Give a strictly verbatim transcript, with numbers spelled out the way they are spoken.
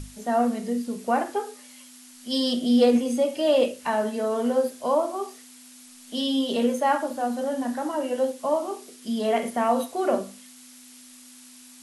estaba durmiendo en su cuarto y, y él dice que abrió los ojos y él estaba acostado solo en la cama, abrió los ojos y era, estaba oscuro.